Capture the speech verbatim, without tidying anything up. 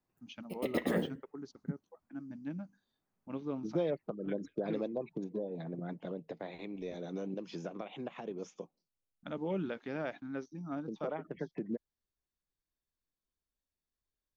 مش انا بقول لك عشان انت كل سفريه تروح تنام مننا ونفضل ازاي يا نصحيك اسطى ما ننامش؟ يعني ما ننامش ازاي؟ يعني ما انت ما انت فاهمني، يعني انا ما ننامش ازاي؟ احنا رايحين نحارب يا اسطى. انا بقول لك يا احنا نازلين انت هندفع رايح فلوس. تفسد